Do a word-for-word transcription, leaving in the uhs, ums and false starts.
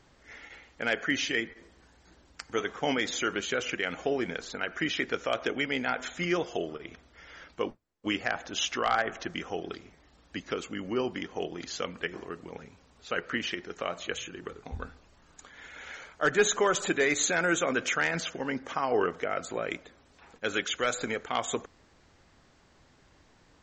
And I appreciate Brother Come's service yesterday on holiness, and I appreciate the thought that we may not feel holy, but we have to strive to be holy, because we will be holy someday, Lord willing. So I appreciate the thoughts yesterday, Brother Homer. Our discourse today centers on the transforming power of God's light, as expressed in the Apostle